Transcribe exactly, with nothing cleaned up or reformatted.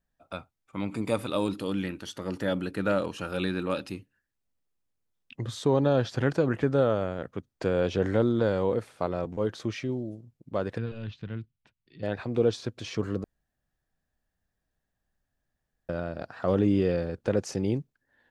لأ. فممكن كده في الاول تقول لي انت اشتغلت ايه قبل كده او شغال ايه دلوقتي؟ بص، هو انا اشتغلت قبل كده. كنت شغال واقف على بايت سوشي، وبعد كده اشتغلت. يعني الحمد لله سبت الشغل ده حوالي ثلاث سنين.